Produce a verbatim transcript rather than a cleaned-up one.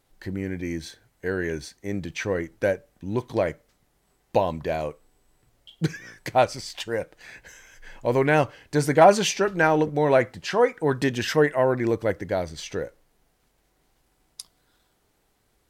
communities, areas in Detroit that look like bombed out Gaza Strip. Although now, does the Gaza Strip now look more like Detroit, or did Detroit already look like the Gaza Strip?